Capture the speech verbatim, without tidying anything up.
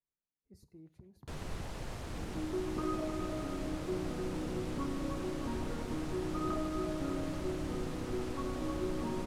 His teachings